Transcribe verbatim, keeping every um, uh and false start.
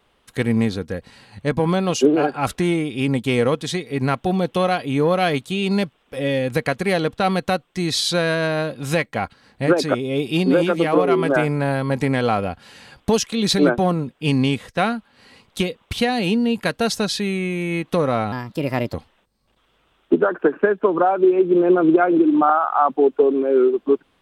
ευκρινίζεται. Επομένως, ναι. α, αυτή είναι και η ερώτηση. Να πούμε τώρα, η ώρα εκεί είναι ε, δεκατρία λεπτά μετά τις ε, δέκα. Έτσι. δέκα. Είναι η ίδια ώρα με, ναι. την, με την Ελλάδα. Πώς κύλησε ναι. λοιπόν η νύχτα και ποια είναι η κατάσταση τώρα, Α, κύριε Χαρίτο? Κοιτάξτε, χθες το βράδυ έγινε ένα διάγγελμα από τον